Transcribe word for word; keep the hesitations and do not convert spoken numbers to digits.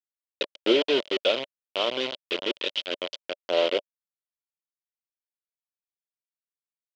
Es würde wieder Rahmen der Mitentscheidungsverfahren